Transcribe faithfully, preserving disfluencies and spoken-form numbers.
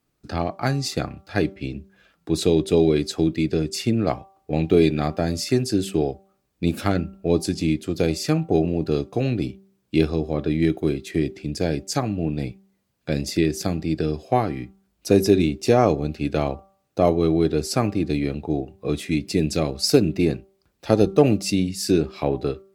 他安享太平，不受周围仇敌的侵扰。王对拿单先知说：你看，我自己住在香柏木的宫里，耶和华的约柜却停在帐幕内。感谢上帝的话语。在这里加尔文提到，大卫为了上帝的缘故而去建造圣殿，他的动机是好的，